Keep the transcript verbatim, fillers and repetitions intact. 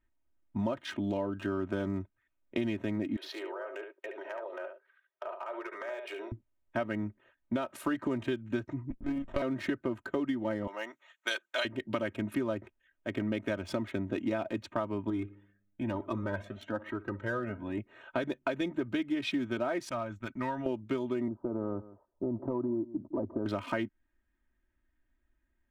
much larger than anything that you see around it in Helena. Uh, I would imagine, having not frequented the, the township of Cody, Wyoming, that I, but I can feel like I can make that assumption that, yeah, it's probably, you know, a massive structure comparatively. I, th- I think the big issue that I saw is that normal buildings that are in Cody, like there's a height